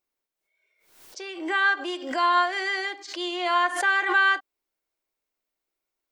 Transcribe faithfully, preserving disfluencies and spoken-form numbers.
Csigga, bigga, őcski a szarvat,